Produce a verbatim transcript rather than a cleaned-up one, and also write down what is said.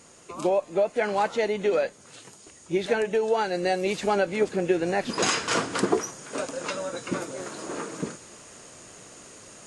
Go, go up there and watch Eddie do it. He's going to do one, and then each one of you can do the next one.